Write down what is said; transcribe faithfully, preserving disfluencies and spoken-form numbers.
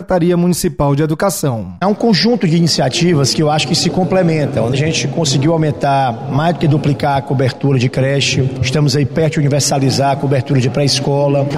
Secretaria Municipal de Educação. É um conjunto de iniciativas que eu acho que se complementam, onde a gente conseguiu aumentar, mais do que duplicar a cobertura de creche, estamos aí perto de universalizar a cobertura de pré-escola,